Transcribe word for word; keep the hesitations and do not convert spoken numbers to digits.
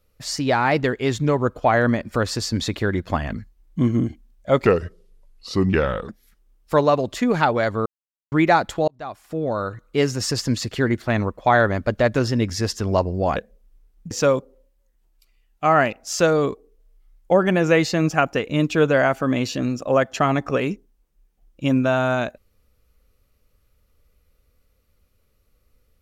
C I, there is no requirement for a system security plan. Mm-hmm. Okay. So yeah. For level two, however, three point twelve point four is the system security plan requirement, but that doesn't exist in level one. So, all right. So organizations have to enter their affirmations electronically in the